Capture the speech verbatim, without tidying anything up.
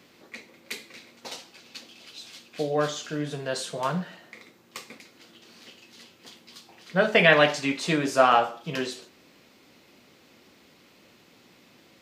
Four screws in this one. Another thing I like to do too is, uh, you know, just